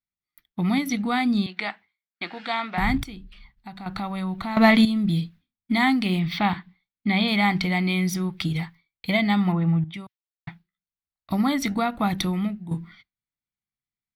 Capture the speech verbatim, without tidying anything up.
Omwezi gwanyiiga ne gugamba nti ako akaweewo kaabalimbye nange nfa naye era ntera ne nzuukira era nammwe bwe mujja. Omwezi gwakwata omuggo